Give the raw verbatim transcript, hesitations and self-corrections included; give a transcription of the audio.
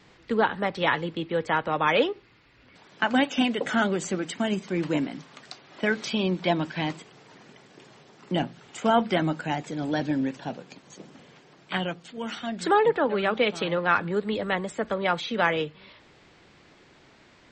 သူကအမှတ်တရအလေးပေးပြောကြားသွားပါတယ်။ When I came to Congress, there were twenty-three women, thirteen Democrats, no, twelve Democrats and eleven Republicans. Out of four hundred. ကျမတို့တော့ကိုရောက်တဲ့အချိန်တုန်းကအမျိုးသမီးအမှတ်twenty-threeယောက်ရှိပါတယ်။